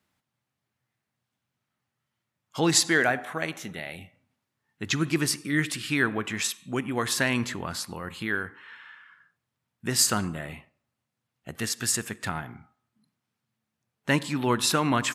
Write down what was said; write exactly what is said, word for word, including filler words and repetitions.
Holy Spirit, I pray today that you would give us ears to hear what you're, what you are saying to us, Lord, here this Sunday at this specific time. Thank you, Lord, so much